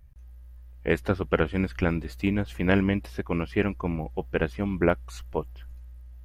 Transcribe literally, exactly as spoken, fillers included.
Estas operaciones clandestinas finalmente se conocieron como Operación Black Spot.